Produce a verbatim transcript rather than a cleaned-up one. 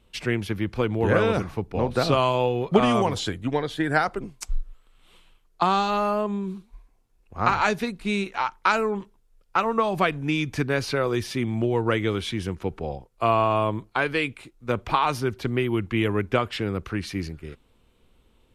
streams if you play more yeah, relevant football. No doubt. So, what do you um, want to see? Do you want to see it happen? Um, wow. I, I think he. I, I don't. I don't know if I need to necessarily see more regular season football. Um, I think the positive to me would be a reduction in the preseason game.